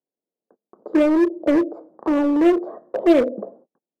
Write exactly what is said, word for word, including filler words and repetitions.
Jane ate a little cake.